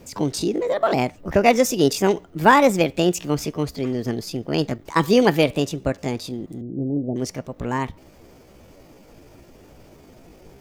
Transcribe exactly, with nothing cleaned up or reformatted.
descontido, mas era bolero. O que eu quero dizer é o seguinte, são várias vertentes que vão se construindo nos anos cinquenta. Havia uma vertente importante no mundo da música popular